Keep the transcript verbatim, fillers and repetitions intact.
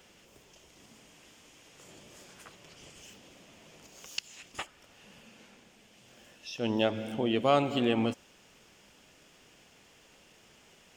Сьогодні у Євангелії ми